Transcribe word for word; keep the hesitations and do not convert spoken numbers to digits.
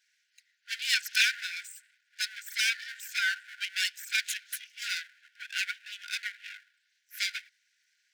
When he has done this, then the Son himself will remain subject to him with everything under him. seven.